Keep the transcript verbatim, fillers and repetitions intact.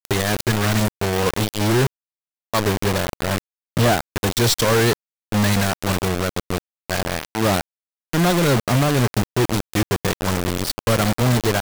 It has been running for a year. Probably good at it, right? Yeah. If it just started, you may not want to go relatively bad at it. Right. I'm not gonna I'm not gonna completely duplicate one of these, but I'm going to get